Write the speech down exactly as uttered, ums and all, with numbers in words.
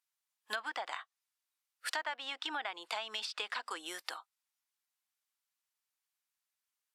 信忠、再び雪村に対面してかく言うと、